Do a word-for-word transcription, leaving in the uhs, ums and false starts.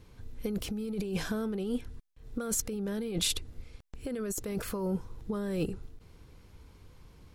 and community harmony must be managed in a respectful way.